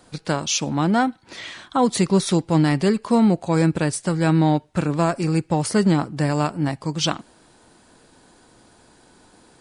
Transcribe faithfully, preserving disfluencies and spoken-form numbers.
Šumana, a u ciklusu Ponedeljkom u kojem predstavljamo prva ili posljednja dela nekog žanra.